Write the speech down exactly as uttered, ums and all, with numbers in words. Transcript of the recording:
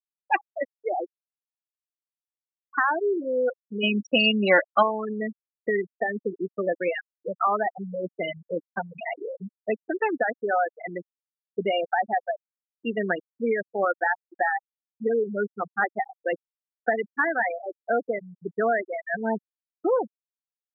Yes. How do you maintain your own sort of sense of equilibrium with all that emotion is coming at you? Like sometimes I feel at the end of the day, if I have like even like three or four back-to-back really emotional podcasts, like by the time I like open the door again, I'm like, oh,